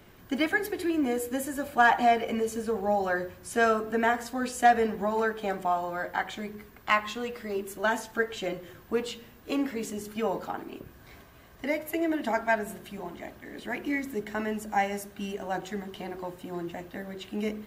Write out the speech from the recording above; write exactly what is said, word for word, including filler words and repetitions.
The difference between this, this is a flathead and this is a roller. So the Max Force seven roller cam follower actually, actually creates less friction, which increases fuel economy. The next thing I'm going to talk about is the fuel injectors. Right here is the Cummins I S B electromechanical fuel injector, which you can get